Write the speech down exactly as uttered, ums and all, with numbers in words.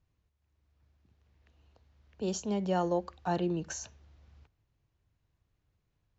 песня диалог а ремикс